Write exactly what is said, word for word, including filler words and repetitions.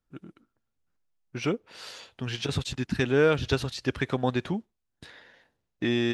le le jeu. Donc j'ai déjà sorti des trailers, j'ai déjà sorti des précommandes et tout.